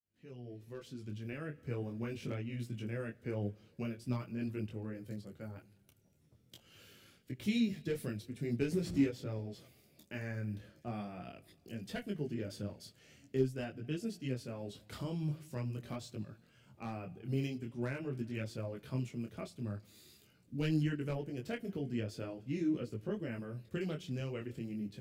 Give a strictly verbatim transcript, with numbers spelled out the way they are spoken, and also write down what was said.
pill versus the generic pill, and when should I use the generic pill when it's not in inventory and things like that. The key difference between business D S Ls and, uh, and technical D S Ls is that the business D S Ls come from the customer, uh, meaning the grammar of the D S L, it comes from the customer. When you're developing a technical D S L, you, as the programmer, pretty much know everything you need to